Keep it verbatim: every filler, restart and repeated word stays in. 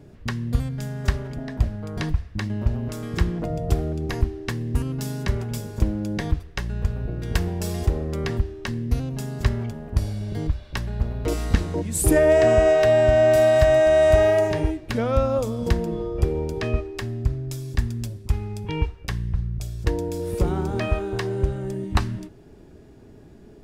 You say go, fine.